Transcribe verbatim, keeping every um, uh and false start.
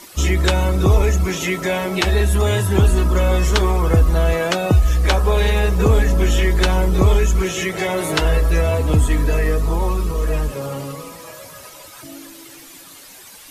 Бжигам дождь, бжигам, еле свой слезы прошу, родная. Капает дождь, бжигам, дождь, бжигам, знай ты одно, всегда я буду рядом.